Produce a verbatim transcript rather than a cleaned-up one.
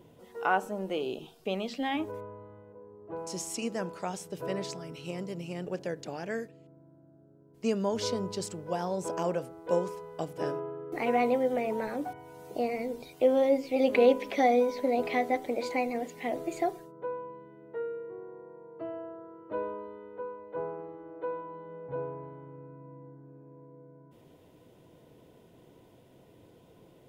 us in the finish line. To see them cross the finish line hand in hand with their daughter, the emotion just wells out of both of them. I ran it with my mom, and it was really great because when I crossed that finish line, I was proud of myself.